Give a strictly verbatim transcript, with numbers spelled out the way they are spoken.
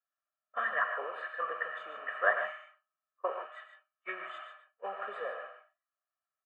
Pineapples can be consumed fresh, cooked, juiced, or preserved.